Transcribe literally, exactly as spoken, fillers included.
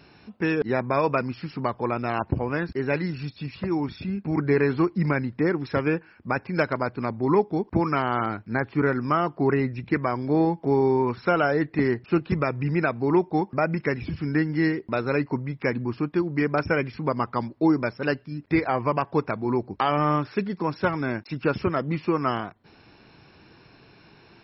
pe ya baoba misusu bakola na la province ezali justifié aussi pour des raisons humanitaires. Vous savez batinda ka bato na boloko pona naturellement ko rééduquer bango ko sala ete soki babimi na boloko babika lisusu ndenge bazala ko bika liboso te ou bien basala lisusu ba makambo oyo basala ki te avant bakota boloko. En ce qui concerne situation na biso na